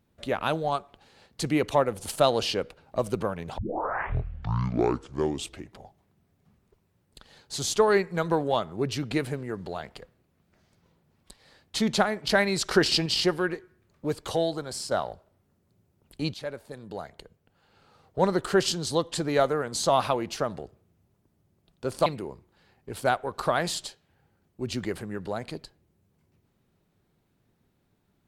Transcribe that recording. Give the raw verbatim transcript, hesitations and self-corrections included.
yeah, I want to be a part of the fellowship of the burning heart. Be like those people. So story number one, would you give him your blanket? Two Chinese Christians shivered with cold in a cell. Each had a thin blanket. One of the Christians looked to the other and saw how he trembled. The thought came to him, if that were Christ, would you give him your blanket?